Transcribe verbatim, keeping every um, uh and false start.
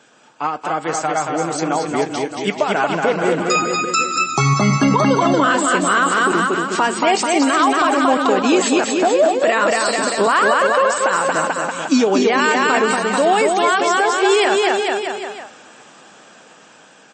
a atravessar a rua no sinal verde e parar no vermelho. Quando não há semáforo, fazer sinal para o motorista com o braço lá na calçada e olhar para os dois lados da via.